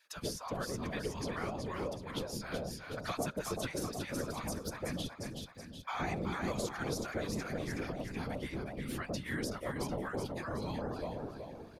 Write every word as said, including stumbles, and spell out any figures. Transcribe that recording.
of sovereign individuals around the world, which is uh, a concept that's adjacent to the other concepts I mentioned. I'm your host, Curtis Douglas, and I'm here to help you navigate new frontiers of our own world and remote.